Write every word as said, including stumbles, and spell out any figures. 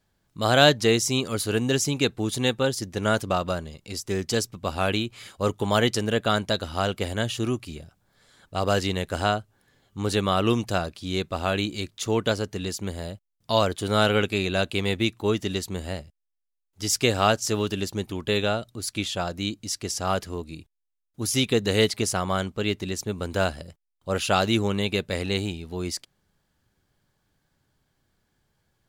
مہاراج جے سنگھ اور سریندر سنگھ کے پوچھنے پر سدھ ناتھ بابا نے اس دلچسپ پہاڑی اور کماری چندرکانتا کا حال کہنا شروع کیا۔ بابا جی نے کہا، مجھے معلوم تھا کہ یہ پہاڑی ایک چھوٹا سا طلسم ہے اور چنار گڑھ کے علاقے میں بھی کوئی طلسم ہے۔ جس کے ہاتھ سے وہ طلسم ٹوٹے گا اس کی شادی اس کے ساتھ ہوگی۔ اسی کے دہیج کے سامان پر یہ طلسم بندھا ہے اور شادی ہونے کے پہلے ہی وہ اس